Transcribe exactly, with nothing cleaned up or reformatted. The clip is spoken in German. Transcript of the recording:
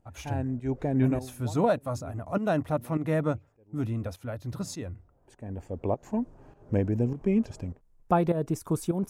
abstimmen. Wenn es für so etwas eine Online-Plattform gäbe, würde ihn das vielleicht interessieren. Bei der Diskussion